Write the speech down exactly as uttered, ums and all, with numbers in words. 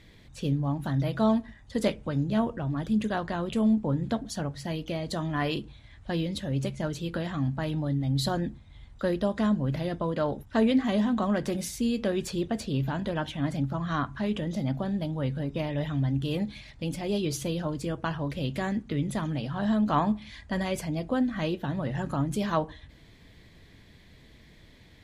前往梵蒂岡出席榮休羅馬天主教教宗本篤十六世嘅葬禮。法院隨即就此舉行閉門聆訊。據多家媒體嘅報導，法院喺香港律政司對此不持反對立場嘅情況下，批准陳日君領回佢嘅旅行文件，並且喺一月四號至到八號期間短暫離開香港。但係陳日君喺返回香港之後，